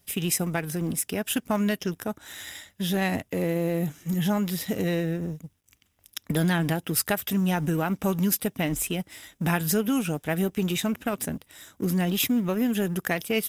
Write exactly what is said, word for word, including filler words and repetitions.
W chwili są bardzo niskie. Ja przypomnę tylko, że y, rząd y, Donalda Tuska, w którym ja byłam, podniósł te pensje bardzo dużo, prawie o pięćdziesiąt procent. Uznaliśmy bowiem, że edukacja jest